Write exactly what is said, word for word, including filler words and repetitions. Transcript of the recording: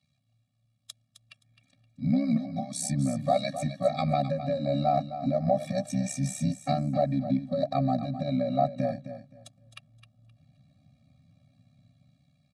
Nunono si me valeti ƒe amadede le la le mɔfiati si si aŋgbaɖiɖi ƒe amadede le la te.